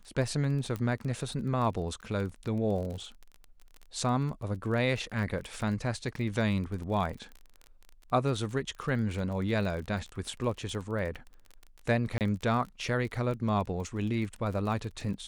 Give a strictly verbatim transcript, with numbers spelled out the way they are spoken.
Specimens of magnificent marbles clothed the walls, some of a greyish agate fantastically veined with white, others of rich crimson or yellow dashed with splotches of red. Then came dark cherry-coloured marbles relieved by the lighter tints